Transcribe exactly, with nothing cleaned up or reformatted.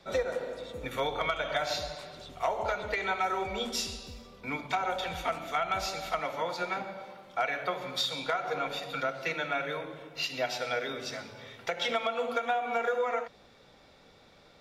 ny vahoaka malagasy aoka ny tenanareo mihitsy no taratry ny fanovana sy ny fanavaozana ary ataovy misongadina amin'ny fitondran-tenanareo sy ny asanareo izany. Takina manokana aminareo ara